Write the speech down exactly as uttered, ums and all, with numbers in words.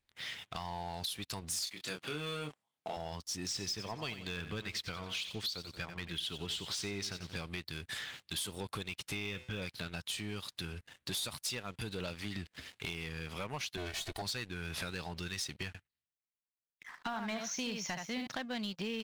Ensuite, on discute un peu. On- c'est c'est- c'est vraiment une bonne expérience, je trouve. Ça nous permet de se ressourcer, ça nous permet de, de se reconnecter un peu avec la nature, de, de sortir un peu de la ville. Et euh, vraiment, je te, je te conseille de faire des randonnées, c'est bien. Ah, merci. Ça, c'est une très bonne idée.